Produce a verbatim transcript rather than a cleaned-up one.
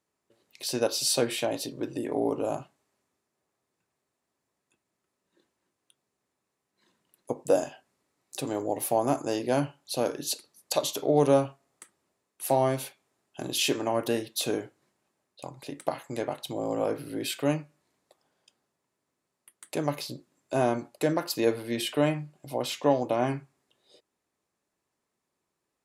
You can see that's associated with the order up there. Tell me what to find that. There you go. So it's touched to order five and it's shipment I D two. So I can click back and go back to my order overview screen. Going back to, um, going back to the overview screen, if I scroll down,